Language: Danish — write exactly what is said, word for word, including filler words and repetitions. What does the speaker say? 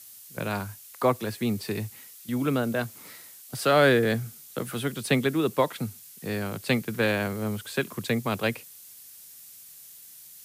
hvad der er et godt glas vin til julemaden der. Og så, øh, så har vi forsøgt at tænke lidt ud af boksen, øh, og tænkt lidt, hvad, hvad man selv kunne tænke mig at drikke.